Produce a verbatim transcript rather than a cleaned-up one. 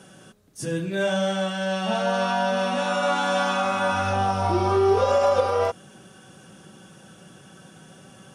tonight.